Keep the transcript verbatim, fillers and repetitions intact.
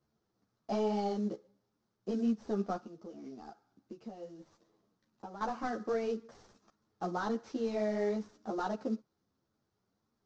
And it needs some fucking clearing up, because a lot of heartbreaks, a lot of tears, a lot of confusion.